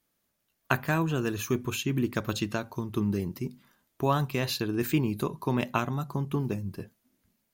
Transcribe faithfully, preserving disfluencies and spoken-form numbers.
A causa delle sue possibili capacità contundenti, può anche essere definito come arma contundente.